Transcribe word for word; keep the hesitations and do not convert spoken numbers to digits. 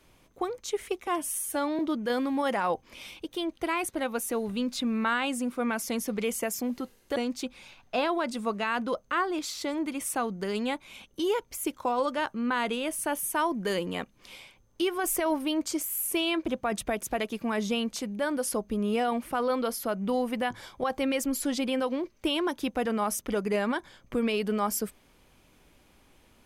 quantificação do dano moral. E quem traz para você, ouvinte, mais informações sobre esse assunto tante é o advogado Alexandre Saldanha e a psicóloga Maressa Saldanha. E você, ouvinte, sempre pode participar aqui com a gente, dando a sua opinião, falando a sua dúvida, ou até mesmo sugerindo algum tema aqui para o nosso programa, por meio do nosso